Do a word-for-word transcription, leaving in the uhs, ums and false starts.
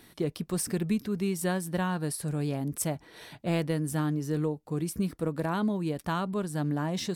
ki poskrbi tudi za zdrave sorojence. Eden zanj zelo koristnih programov je tabor za mlajše